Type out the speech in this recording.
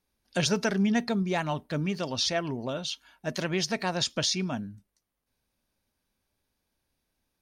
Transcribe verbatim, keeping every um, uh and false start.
Es determina canviant el camí de les cèl·lules a través de cada espècimen.